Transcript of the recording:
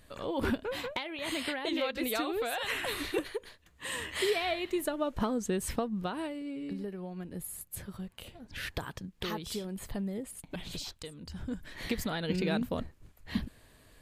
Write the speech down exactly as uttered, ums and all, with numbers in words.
Oh, Ariana Grande. Ich wollte nicht aufhören. Yay, die Sommerpause ist vorbei. Little Woman ist zurück. Startet durch. Habt ihr uns vermisst? Stimmt. Gibt's nur eine richtige Antwort?